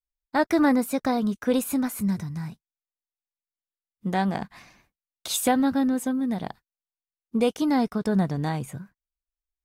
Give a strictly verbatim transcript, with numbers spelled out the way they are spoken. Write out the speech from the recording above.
悪魔の世界にクリスマスなどない。だが、貴様が望むなら、できないことなどないぞ。